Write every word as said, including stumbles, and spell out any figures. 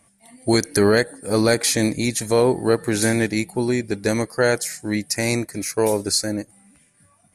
With direct election, each vote represented equally, the Democrats retained control of the Senate.